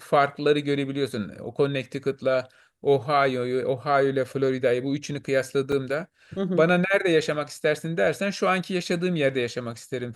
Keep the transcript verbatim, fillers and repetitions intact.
farkları görebiliyorsun. O Connecticut'la Ohio'yu, Ohio ile Florida'yı, bu üçünü kıyasladığımda Hı hı. bana nerede yaşamak istersin dersen şu anki yaşadığım yerde yaşamak isterim.